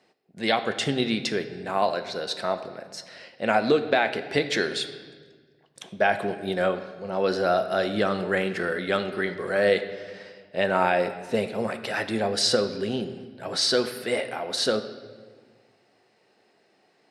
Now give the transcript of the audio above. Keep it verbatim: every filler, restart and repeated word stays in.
the opportunity to acknowledge those compliments. And I look back at pictures back when, you know, when I was a, a young Ranger, a young Green Beret, and I think, oh my God, dude, I was so lean. I was so fit. I was so